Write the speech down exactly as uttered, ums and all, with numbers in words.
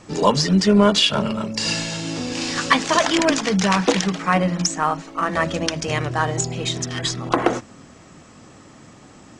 loves him too much? I don't know. I thought you were the doctor who prided himself on not giving a damn about his patient's personal life.